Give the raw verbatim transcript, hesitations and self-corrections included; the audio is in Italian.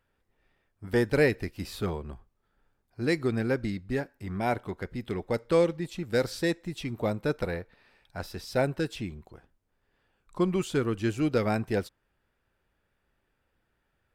Vedrete chi sono. Leggo nella Bibbia, in Marco capitolo quattordici, versetti cinquantatré a sessantacinque. Condussero Gesù davanti al